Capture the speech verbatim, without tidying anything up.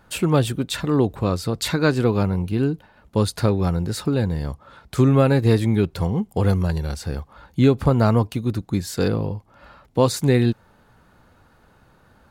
술 마시고 차를 놓고 와서 차 가지러 가는 길 버스 타고 가는데 설레네요. 둘만의 대중교통 오랜만이라서요. 이어폰 나눠 끼고 듣고 있어요. 버스 내릴